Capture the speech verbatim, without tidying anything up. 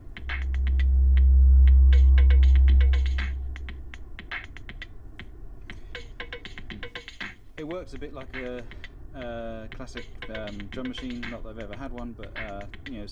It works a bit like a, a classic um, drum machine, not that I've ever had one, but uh, you know,